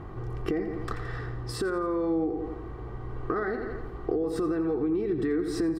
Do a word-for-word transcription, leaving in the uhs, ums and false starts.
Okay, so all right. Also, then what we need to do, since